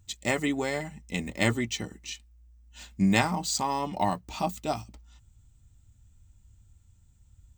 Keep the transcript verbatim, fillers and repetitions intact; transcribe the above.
everywhere in every church. Now some are puffed up